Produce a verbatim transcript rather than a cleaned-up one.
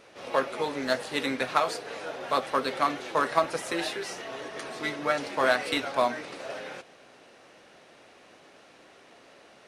for cooling and heating the house, but for the con for contest issues, we went for a heat pump.